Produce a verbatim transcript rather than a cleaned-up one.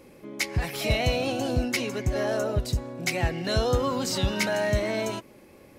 I can't be without you. God knows you're mine.